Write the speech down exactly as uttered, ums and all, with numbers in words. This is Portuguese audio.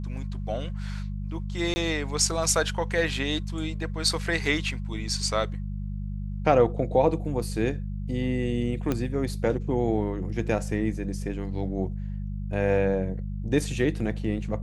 muito, muito bom, do que você lançar de qualquer jeito e depois sofrer hating por isso, sabe? Cara, eu concordo com você e, inclusive, eu espero que o G T A seis ele seja um jogo é, desse jeito, né? Que a gente vai